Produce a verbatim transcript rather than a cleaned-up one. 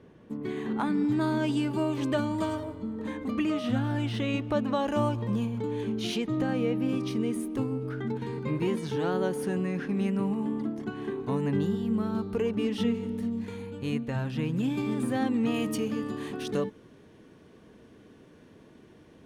Она его ждала в ближайшей подворотне, считая вечный стук безжалостных минут. Он мимо пробежит и даже не заметит, что